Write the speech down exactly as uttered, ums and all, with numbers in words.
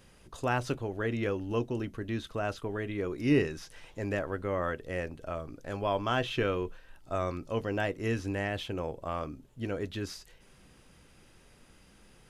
classical radio, locally produced classical radio is in that regard. And um, and while my show um, overnight is national, um, you know, it just